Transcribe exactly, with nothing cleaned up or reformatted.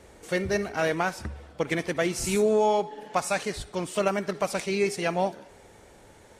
Ofenden además porque en este país sí hubo pasajes con solamente el pasaje ida y se llamó